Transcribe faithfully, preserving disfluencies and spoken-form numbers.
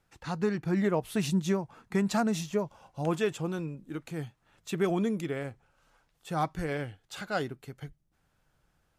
다들 별일 없으신지요? 괜찮으시죠? 어제 저는 이렇게 집에 오는 길에 제 앞에 차가 이렇게